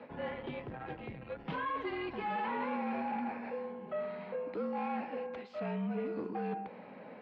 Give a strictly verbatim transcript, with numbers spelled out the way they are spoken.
Была та самая улыбка.